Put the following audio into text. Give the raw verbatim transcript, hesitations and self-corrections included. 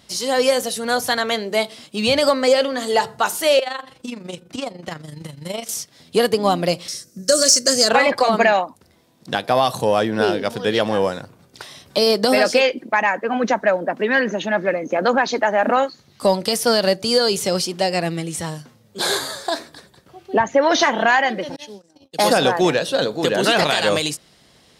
Si yo ya había desayunado sanamente y viene con medialunas, las pasea y me tienta, ¿me entendés? Y ahora tengo hambre. Dos galletas de arroz. ¿Cuáles compró? De acá abajo hay una sí, cafetería muy buena. Eh, dos Pero qué, pará, tengo muchas preguntas. Primero el desayuno de Florencia. Dos galletas de arroz. Con queso derretido y cebollita caramelizada. La cebolla es rara en desayuno. Es una locura, es una locura. No es raro.